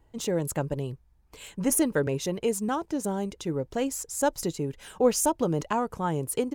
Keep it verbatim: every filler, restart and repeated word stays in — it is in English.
Insurance Company. This information is not designed to replace, substitute, or supplement our clients' individual